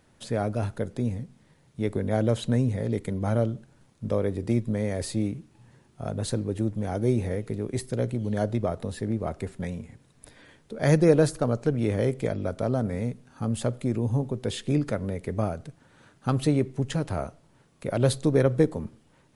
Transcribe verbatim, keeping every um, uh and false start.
से आगाह करती हैं। ये कोई नया लफ्ज़ नहीं है, लेकिन बहरहाल दौर जदीद में ऐसी नस्ल वजूद में आ गई है कि जो इस तरह की बुनियादी बातों से भी वाकिफ़ नहीं है। तो अहद अलस्त का मतलब ये है कि अल्लाह ताला ने हम सब की रूहों को तश्कील करने के बाद हमसे ये पूछा था कि अलस्तु बिरब्बिकुम,